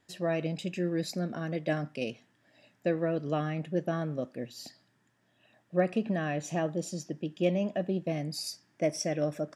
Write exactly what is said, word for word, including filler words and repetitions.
ride into Jerusalem on a donkey, the road lined with onlookers. Recognize how this is the beginning of events that set off a